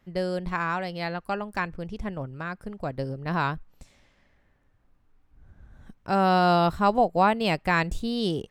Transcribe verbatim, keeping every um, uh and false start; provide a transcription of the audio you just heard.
เดินเท้าอะไรเงี้ยแล้วก็ต้องการพื้นที่ถนนมากขึ้นกว่าเดิมนะคะเอ่อเขาบอกว่าเนี่ยการที่